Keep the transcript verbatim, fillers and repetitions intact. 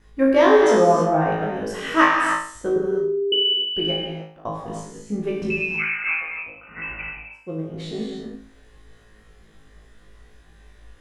Your gowns are all right, but those hats, the little began office, convicting explanation.